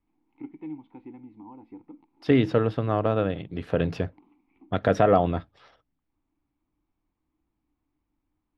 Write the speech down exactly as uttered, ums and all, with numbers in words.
Creo que tenemos casi la misma hora, ¿cierto? Sí, solo es una hora de diferencia. Acá es a la una.